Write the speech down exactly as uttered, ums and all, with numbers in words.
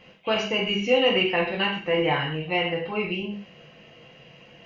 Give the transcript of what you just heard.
Questa edizione dei campionati italiani venne poi vinta